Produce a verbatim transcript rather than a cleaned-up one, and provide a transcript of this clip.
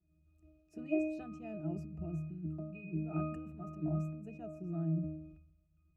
Zunächst stand hier ein Außenposten, um gegenüber Angriffen aus dem Osten sicher zu sein.